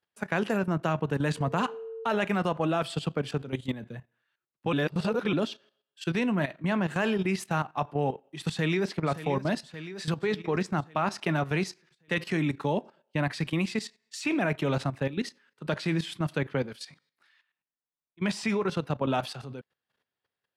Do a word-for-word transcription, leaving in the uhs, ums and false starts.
στα καλύτερα δυνατά αποτελέσματα, αλλά και να το απολαύσεις όσο περισσότερο γίνεται. Πολλές, στο τέλος, σου δίνουμε μια μεγάλη λίστα από ιστοσελίδες και πλατφόρμες, στις οποίες μπορείς να πας και να βρεις τέτοιο υλικό για να ξεκινήσεις σήμερα κιόλας, αν θέλεις, το ταξίδι σου στην αυτοεκπαίδευση. Είμαι σίγουρος ότι θα απολαύσεις αυτό το επεισόδιο.